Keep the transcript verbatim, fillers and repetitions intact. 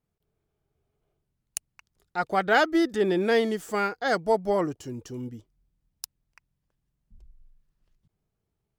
Akwadaa bi de ne nan nifa ɛrebɔ bɔɔlo tuntum bi.